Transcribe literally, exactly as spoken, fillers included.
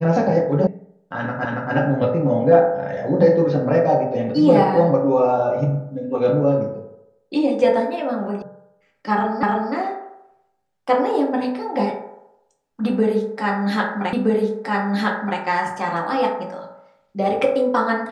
ngerasa kayak udah anak-anak mau ngerti mau enggak, nah, ya udah itu urusan mereka gitu. Yang penting gue Iya, dapet uang buat gua hidup dan keluarga gua gitu. iya jatuhnya emang begitu. Karena karena karena ya mereka nggak diberikan hak mereka diberikan hak mereka secara layak gitu. Dari ketimpangan